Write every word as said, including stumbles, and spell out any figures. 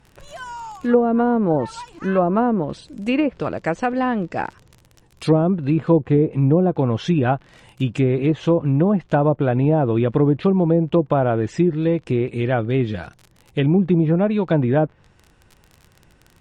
Lo amamos, lo amamos, directo a la Casa Blanca. Trump dijo que no la conocía y que eso no estaba planeado y aprovechó el momento para decirle que era bella. El multimillonario candidato